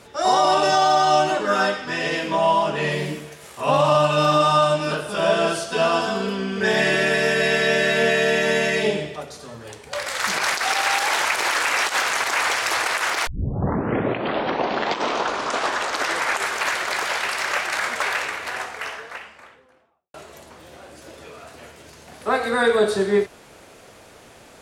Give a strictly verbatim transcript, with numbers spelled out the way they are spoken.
All on a bright May morning, all on the first of May. Huxtable May. Thank you very much, everyone.